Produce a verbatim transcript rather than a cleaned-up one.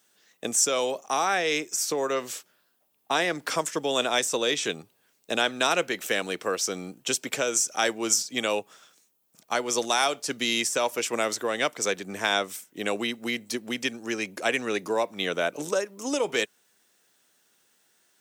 And so I sort of, I am comfortable in isolation, and I'm not a big family person just because I was, you know, I was allowed to be selfish when I was growing up because I didn't have, you know, we we we didn't really, I didn't really grow up near that. A little bit.